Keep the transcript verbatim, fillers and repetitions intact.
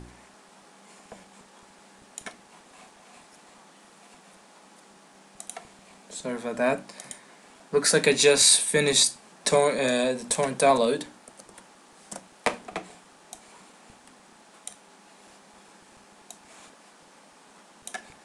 Sorry about that. Looks like I just finished tor uh, the torrent download.